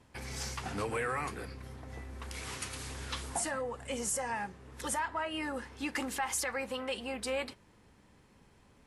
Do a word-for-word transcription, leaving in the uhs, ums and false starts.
No way around it. So, is, uh, is that why you, you confessed everything that you did?